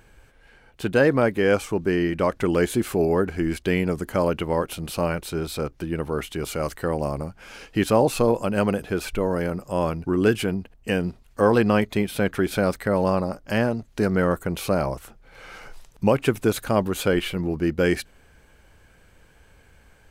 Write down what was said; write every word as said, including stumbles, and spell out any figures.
Today my guest will be Doctor Lacy Ford, who's Dean of the College of Arts and Sciences at the University of South Carolina. He's also an eminent historian on religion in early nineteenth century South Carolina and the American South. Much of this conversation will be based